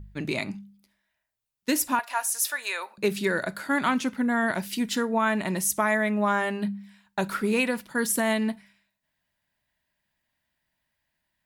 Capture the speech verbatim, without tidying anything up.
human being. This podcast is for you if you're a current entrepreneur, a future one, an aspiring one, a creative person.